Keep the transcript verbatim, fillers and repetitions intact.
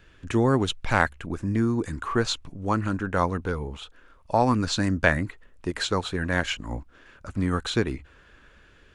The drawer was packed with new and crisp one hundred dollar bills, all in the same bank, the Excelsior National, of New York City.